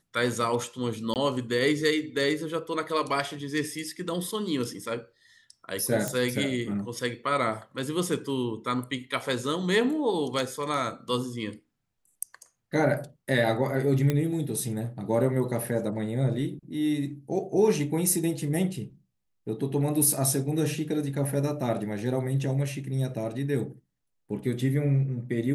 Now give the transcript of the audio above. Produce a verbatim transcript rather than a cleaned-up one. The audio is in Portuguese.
tá exausto umas nove, dez, e aí dez eu já tô naquela baixa de exercício que dá um soninho, assim, sabe? Aí certo, consegue, certo. consegue parar. Mas e você, tu tá no pique cafezão mesmo ou vai só na dosezinha? Cara, é, agora eu diminui muito assim, né? Agora é o meu café da manhã ali e ho- hoje, coincidentemente, eu tô tomando a segunda xícara de café da tarde, mas geralmente é uma xicrinha à tarde e deu. Porque eu tive um, um período